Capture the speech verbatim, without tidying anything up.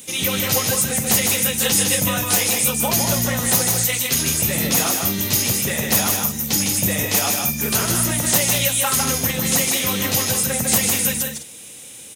Video, you want to slim shake it, it's just a different thing. So won't the real slim shake it, please stand up, please stand up, please stand up. Cause I'm Slim Shady, yes I'm the real Shady. Or you want to slim shake it, it's